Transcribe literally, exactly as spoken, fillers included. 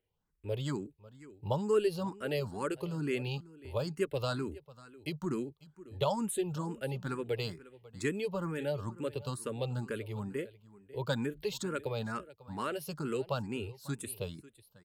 మరియు మంగోలిజం అనే వాడుకలో లేని వైద్య పదాలు ఇప్పుడు డౌన్ సిండ్రోమ్ అని పిలువబడే జన్యుపరమైన రుగ్మతతో సంబంధం కలిగి ఉండే ఒక నిర్దిష్ట రకమైన మానసిక లోపాన్ని సూచిస్తాయి.